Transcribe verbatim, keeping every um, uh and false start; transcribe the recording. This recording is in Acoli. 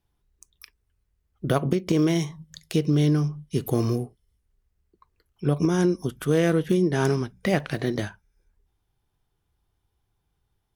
Dok bed timme kit meno i komwu. Lok man ocwero cwiny dano matek adada.